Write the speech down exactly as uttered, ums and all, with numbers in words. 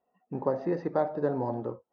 In qualsiasi parte del mondo.